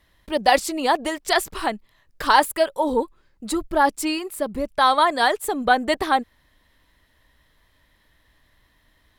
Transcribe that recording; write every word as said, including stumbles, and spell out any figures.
ਪ੍ਰਦਰਸ਼ਨੀਆਂ ਦਿਲਚਸਪ ਹਨ, ਖ਼ਾਸਕਰ ਉਹ ਜੋ ਪ੍ਰਾਚੀਨ ਸਭਿਅਤਾਵਾਂ ਨਾਲ ਸਬੰਧਿਤ ਹਨ।